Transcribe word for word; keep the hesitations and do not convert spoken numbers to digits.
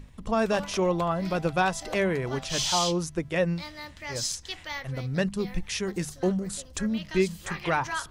Apply that shoreline by the vast area which had housed the Gen, and, yes, and the mental picture is almost too big to grasp.